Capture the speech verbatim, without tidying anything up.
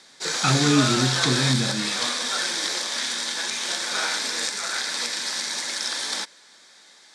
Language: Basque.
Hauei buruzko lehen berria.